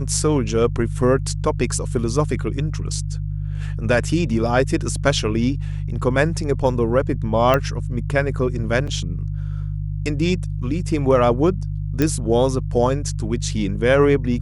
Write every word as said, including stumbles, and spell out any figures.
soldier preferred topics of philosophical interest, and that he delighted especially in commenting upon the rapid march of mechanical invention. Indeed, lead him where I would, this was a point to which he invariably